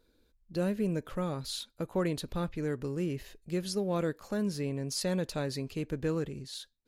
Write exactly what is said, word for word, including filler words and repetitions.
Diving the cross, according to popular belief, gives the water cleansing and sanitizing capabilities.